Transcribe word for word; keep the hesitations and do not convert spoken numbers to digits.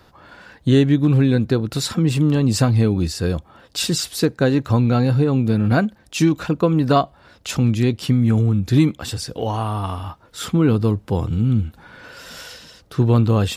예비군 훈련 때부터 삼십 년 이상 해오고 있어요. 칠십 세까지 건강에 허용되는 한 쭉 할 겁니다. 청주의 김용훈 드림 하셨어요. 와, 스물여덟 번. 두 번 더 하시,